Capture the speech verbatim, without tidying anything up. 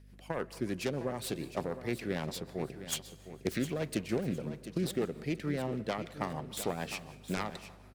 part through the generosity of our Patreon supporters. If you'd like to join them, please go to patreon.com slash not